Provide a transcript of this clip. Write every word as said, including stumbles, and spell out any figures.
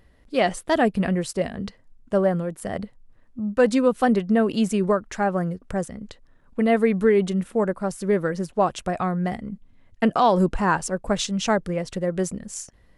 "Yes, that I can understand," the landlord said. "But you will find it no easy work travelling at present, when every bridge and ford across the rivers is watched by armed men, and all who pass are questioned sharply as to their business.